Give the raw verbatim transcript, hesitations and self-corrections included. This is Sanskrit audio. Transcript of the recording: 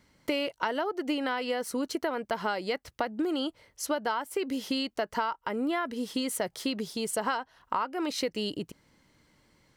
ते अलौद्दीनाय सूचितवन्तः यत् पद्मिनी स्वदासीभिः तथा अन्याभिः सखीभिः सह आगमिष्यति इति।